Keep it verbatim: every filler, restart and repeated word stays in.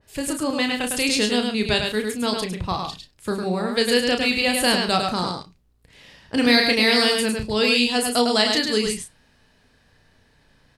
physical manifestation of New Bedford's melting pot. For more, visit W B S M dot com. An American Airlines employee has allegedly